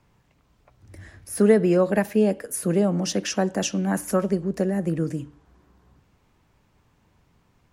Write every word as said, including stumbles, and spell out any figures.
Zure biografiek zure homosexualtasuna zor digutela dirudi.